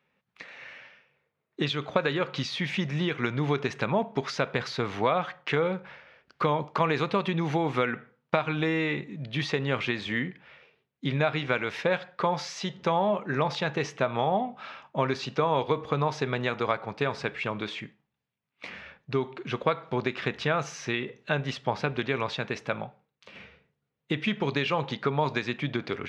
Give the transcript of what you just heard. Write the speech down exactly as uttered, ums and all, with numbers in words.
Et je crois d'ailleurs qu'il suffit de lire le Nouveau Testament pour s'apercevoir que quand, quand les auteurs du Nouveau veulent parler du Seigneur Jésus, ils n'arrivent à le faire qu'en citant l'Ancien Testament, en le citant, en reprenant ses manières de raconter, en s'appuyant dessus. Donc je crois que pour des chrétiens, c'est indispensable de lire l'Ancien Testament. Et puis pour des gens qui commencent des études de théologie,